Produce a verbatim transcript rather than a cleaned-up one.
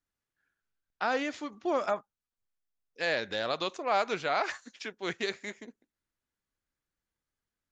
Aí eu fui, pô, a- é, dela do outro lado já. Tipo, ia-